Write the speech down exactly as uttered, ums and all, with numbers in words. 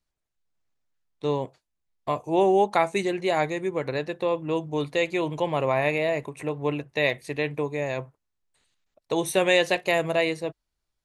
तो अ, वो वो काफी जल्दी आगे भी बढ़ रहे थे, तो अब लोग बोलते हैं कि उनको मरवाया गया है, कुछ लोग बोल लेते हैं एक्सीडेंट हो गया है अब। तो उस समय ऐसा कैमरा ये सब